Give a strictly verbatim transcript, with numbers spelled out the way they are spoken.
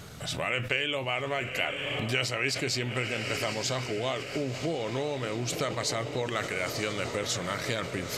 Pues vale, pelo, barba y cara. Ya sabéis que siempre que empezamos a jugar un juego nuevo me gusta pasar por la creación de personaje al principio.